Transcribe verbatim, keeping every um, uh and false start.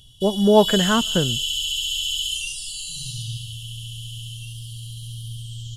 What more can happen?